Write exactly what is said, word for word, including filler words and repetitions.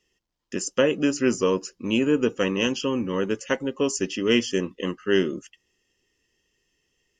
Despite this result, neither the financial nor the technical situation improved.